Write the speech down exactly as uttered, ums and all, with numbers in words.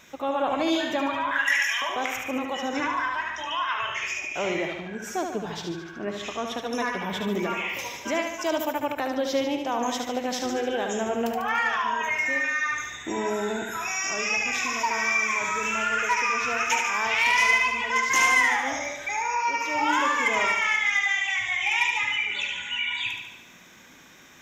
সকালবেলা অনেক জামা বাস কোনো কথা নেই। ওই দেখো বুঝছো একটু ভাষণ, মানে সকাল সকাল না একটু ভাষণ দিলাম। যাক চলো ফটাফট কাজগুলো সেরে নিই। তো আমার সকালে কাজ সব হয়ে গেলো, রান্নাবান্না হচ্ছে। ওই দেখো শোনা মা বলে একটু বসে আছে। আর সকাল এখন বলে সারা নটা প্রচণ্ড ক্ষীর।